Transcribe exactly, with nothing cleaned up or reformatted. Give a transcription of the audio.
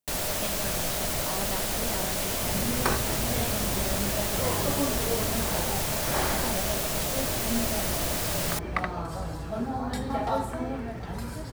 information all about reality and